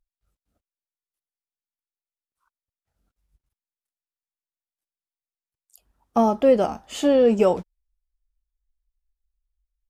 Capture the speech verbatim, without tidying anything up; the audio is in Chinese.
呃，对的，是有